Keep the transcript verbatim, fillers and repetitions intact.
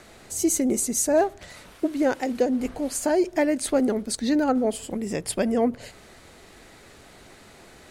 si c'est nécessaire, ou bien elle donne des conseils à l'aide-soignante, parce que généralement ce sont les aides-soignantes